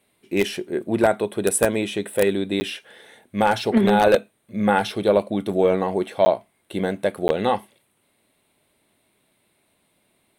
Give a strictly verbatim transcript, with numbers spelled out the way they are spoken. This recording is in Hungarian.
És úgy látod, hogy a személyiségfejlődés másoknál uh-huh. máshogy alakult volna, hogyha kimentek volna?